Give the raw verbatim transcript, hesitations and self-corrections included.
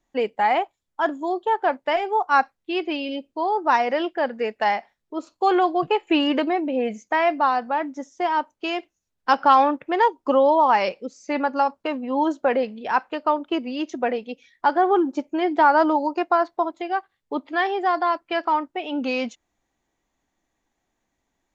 लेता है और वो क्या करता है, वो आपकी रील को वायरल कर देता है, उसको लोगों के फीड में भेजता है बार बार, जिससे आपके अकाउंट में ना ग्रो आए, उससे मतलब आपके व्यूज बढ़ेगी, आपके अकाउंट की रीच बढ़ेगी। अगर वो जितने ज्यादा लोगों के पास पहुंचेगा, उतना ही ज्यादा आपके अकाउंट में इंगेज